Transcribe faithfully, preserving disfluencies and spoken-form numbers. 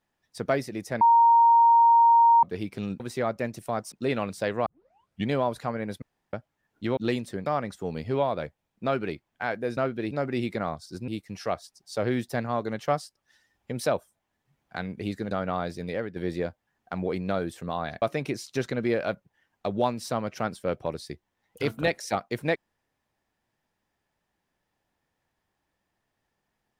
So basically telling that he can obviously identify, lean on and say, right, you knew I was coming in as manager. You lean to in signings for me. Who are they? Nobody. Uh, there's nobody nobody he can ask. There's nobody he can trust. So who's Ten Hag going to trust? Himself. And he's going to own eyes in the Eredivisie and what he knows from Ajax. I think it's just going to be a, a, a one summer transfer policy. If okay. next if next